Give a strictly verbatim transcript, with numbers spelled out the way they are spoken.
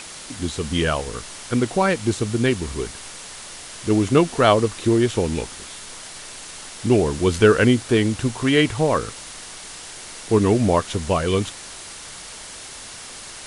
quietness of the hour and the quietness of the neighborhood. There was no crowd of curious onlookers, nor was there anything to create horror, for no marks of violence